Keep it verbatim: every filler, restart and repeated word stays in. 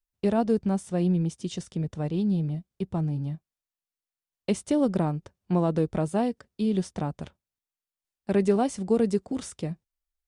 и радует нас своими мистическими творениями и поныне. Эстела Грант, молодой прозаик и иллюстратор. Родилась в городе Курске.